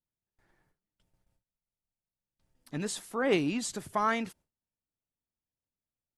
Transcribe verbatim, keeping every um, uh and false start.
And this phrase, to find